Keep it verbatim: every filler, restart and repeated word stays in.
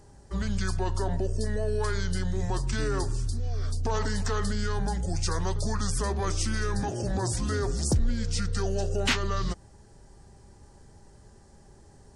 Ningibagamba kunywa wayini mu makevu palinkani yamankucha nakulisa bashiyema kuma slave snitch te wakongalana